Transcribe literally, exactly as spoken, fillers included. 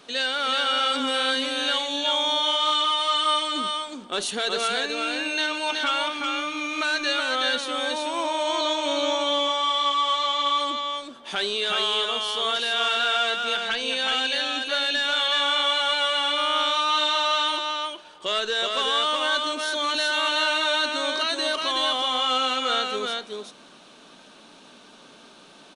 أشهد أن محمد رسول الله حي على الصلاة حي على الفلاح قد قامت الصلاة قد قامت الصلاة